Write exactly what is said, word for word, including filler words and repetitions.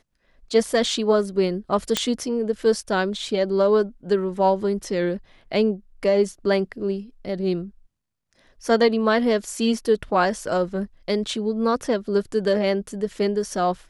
Just as she was when, after shooting the first time, she had lowered the revolver in terror and gazed blankly at him, so that he might have seized her twice over, and she would not have lifted her hand to defend herself